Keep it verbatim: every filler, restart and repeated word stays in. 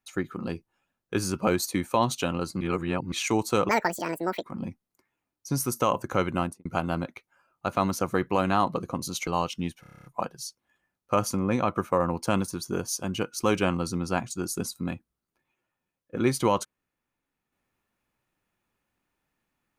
frequently. This is opposed to fast journalism, delivery shorter, low quality journalism more frequently. Since the start of the COVID nineteen pandemic, I found myself very blown out by the constant stream of large news providers. Personally, I prefer an alternative to this, and slow journalism has acted as this for me. It leads to articles